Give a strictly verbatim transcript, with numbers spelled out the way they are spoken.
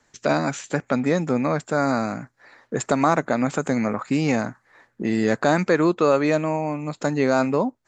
está, se está expandiendo, ¿no? Esta, esta marca, ¿no? Esta tecnología. Y acá en Perú todavía no, no están llegando,